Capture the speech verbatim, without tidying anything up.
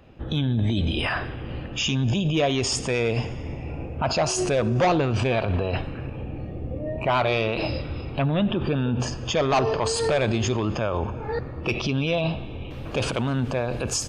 invidia. Și invidia este această boală verde care, în momentul când celălalt prosperă din jurul tău, te chinuie, te frământă, îți